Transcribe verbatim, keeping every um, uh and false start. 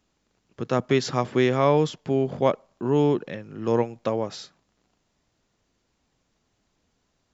Pertapis Halfway House Poh Huat Road and Lorong Tawas